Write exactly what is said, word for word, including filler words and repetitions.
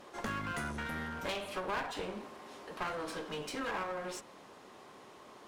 Thanks for watching. The puzzle took me two hours.